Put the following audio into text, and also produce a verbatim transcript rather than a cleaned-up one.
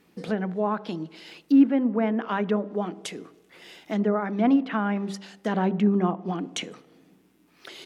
discipline of walking, even when I don't want to. And there are many times that I do not want to.